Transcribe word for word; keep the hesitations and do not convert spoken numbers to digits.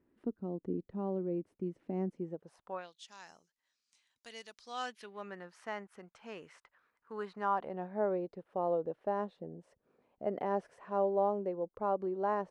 difficulty tolerates these fancies of a spoiled child, but it applauds a woman of sense and taste who is not in a hurry to follow the fashions, and asks how long they will probably last